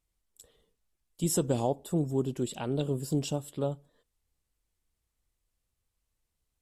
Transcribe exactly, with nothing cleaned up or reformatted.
Diese Behauptung wurde durch andere Wissenschaftler